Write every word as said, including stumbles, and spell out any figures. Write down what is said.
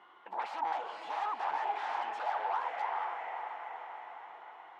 不是每天都能看见我的。